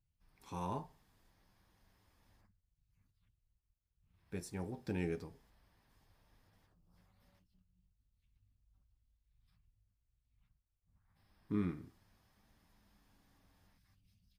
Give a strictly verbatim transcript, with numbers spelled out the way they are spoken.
はあ？別に怒ってねえけど。うん。